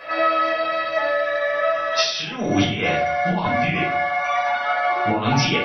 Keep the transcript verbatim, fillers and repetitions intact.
十五夜望月，王翦。